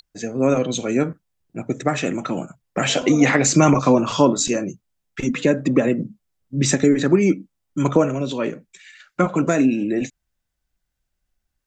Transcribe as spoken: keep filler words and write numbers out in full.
زي الموضوع ده وانا صغير. انا كنت بعشق المكرونه، بعشق اي حاجه اسمها مكرونه خالص يعني. ب- بجد يعني. بيسك- بيسابوا لي مكرونه وانا صغير. باكل بقى